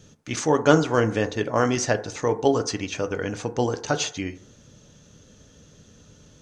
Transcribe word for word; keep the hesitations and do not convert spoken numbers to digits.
Before guns were invented, armies had to throw bullets at each other, and if a bullet touched you,